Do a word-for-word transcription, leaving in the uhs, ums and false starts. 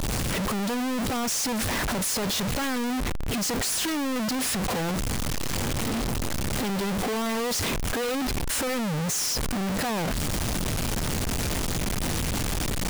Kundalini passive at such a time is extremely difficult and requires great firmness and power.